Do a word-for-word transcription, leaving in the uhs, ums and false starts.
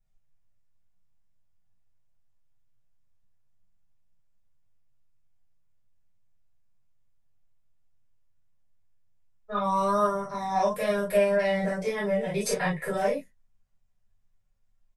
Ờ, ờ, ok ok. Đầu tiên là mình phải đi chụp ảnh cưới.